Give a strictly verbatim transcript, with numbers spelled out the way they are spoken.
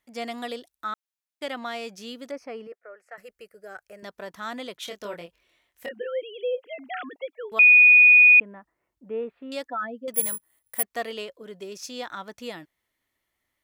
ജനങ്ങളിൽ ആരോഗ്യകരമായ ജീവിതശൈലി പ്രോത്സാഹിപ്പിക്കുക എന്ന പ്രധാന ലക്ഷ്യത്തോടെ ഫെബ്രുവരിയിലെ രണ്ടാമത്തെ ചൊവ്വാഴ്ച ആചരിക്കുന്ന ദേശീയ കായിക ദിനം ഖത്തറിലെ ഒരു ദേശീയ അവധിയാണ്.